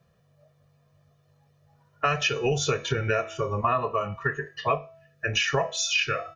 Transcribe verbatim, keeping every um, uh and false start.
Archer also turned out for the Marylebone Cricket Club and Shropshire.